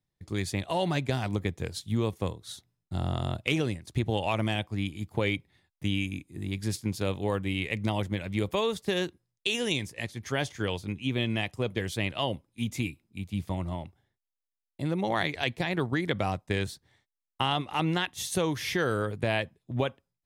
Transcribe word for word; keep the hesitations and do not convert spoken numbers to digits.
saying, oh my God, look at this, U F Os, uh, aliens. People automatically equate the the existence of or the acknowledgement of U F Os to aliens, extraterrestrials. And even in that clip, they're saying, oh, E T, E T phone home. And the more I, I kind of read about this, um, I'm not so sure that what